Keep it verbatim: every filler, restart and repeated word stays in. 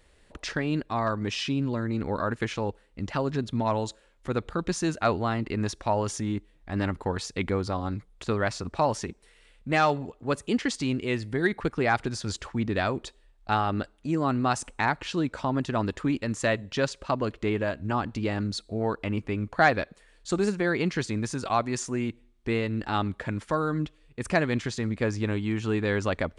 train our machine learning or artificial intelligence models for the purposes outlined in this policy. And then, of course, it goes on to the rest of the policy. Now, what's interesting is very quickly after this was tweeted out, um, Elon Musk actually commented on the tweet and said, just public data, not D Ms or anything private. So this is very interesting. This has obviously been um, confirmed. It's kind of interesting because, you know, usually there's like a